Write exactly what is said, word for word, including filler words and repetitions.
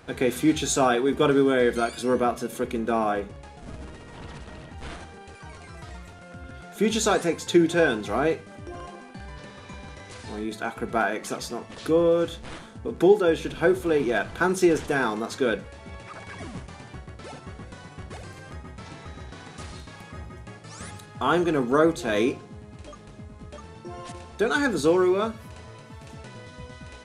Okay, future sight. We've got to be wary of that because we're about to frickin' die. Future sight takes two turns, right? Oh, I used acrobatics. That's not good. But bulldoze should hopefully... Yeah, Pansear's down. That's good. I'm going to rotate. Don't I have Zorua?